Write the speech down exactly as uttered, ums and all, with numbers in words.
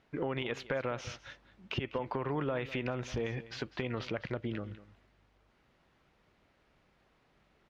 Oni esperas, ke bonkorulaj finance subtenos la knabinon.